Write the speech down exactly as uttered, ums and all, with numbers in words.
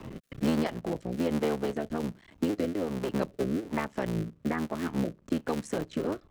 Ghi nhận của phóng viên vê o vê Giao thông, những tuyến đường bị ngập úng đa phần đang có hạng mục thi công sửa chữa